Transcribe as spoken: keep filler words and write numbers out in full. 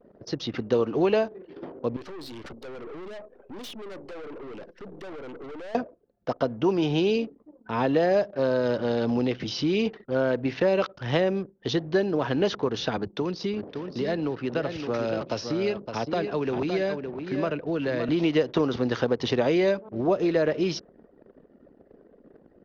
كسبش في الدورة الأولى، وبفوزه في الدورة الأولى مش من الدورة الأولى، في الدورة الأولى تقدمه على منافسيه بفارق هام جدا. وحنا نشكر الشعب التونسي لأنه في ظرف قصير أعطى الأولوية في المرة الأولى لنداء تونس في الانتخابات التشريعية وإلى رئيس